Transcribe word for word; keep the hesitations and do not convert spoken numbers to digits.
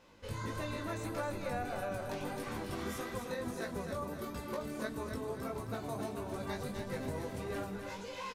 E tem mais que variar. O São Cordeiro se acordou, se acordou pra botar forró no ar que a gente quer confiar.